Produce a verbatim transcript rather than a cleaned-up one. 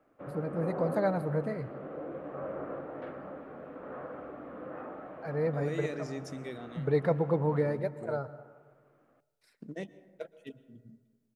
सुने तो वैसे कौन सा गाना सुन रहे थे? अरे भाई वही ब्रेकअप, अरिजीत सिंह के गाने। ब्रेकअप बुकअप हो गया है क्या तेरा? नहीं